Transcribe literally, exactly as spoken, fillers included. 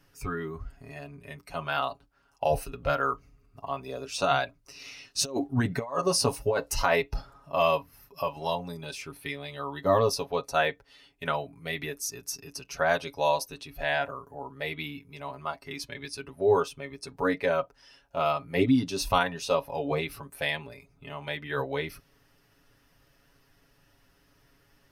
through and, and come out all for the better on the other side. So regardless of what type of of loneliness you're feeling, or regardless of what type, you know, maybe it's it's it's a tragic loss that you've had, or or maybe, you know, in my case, maybe it's a divorce, maybe it's a breakup, uh, maybe you just find yourself away from family. You know, maybe you're away from